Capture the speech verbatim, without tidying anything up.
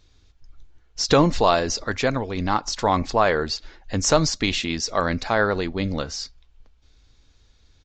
Stoneflies are generally not strong flyers, and some species are entirely wingless.